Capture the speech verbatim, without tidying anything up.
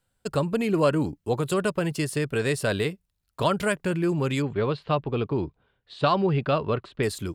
కంపెనీల వారు ఒకచోట పనిచేసే ప్రదేశాలే కాంట్రాక్టర్లు మరియు వ్యవస్థాపకులకు సామూహిక వర్క్స్పేస్లు.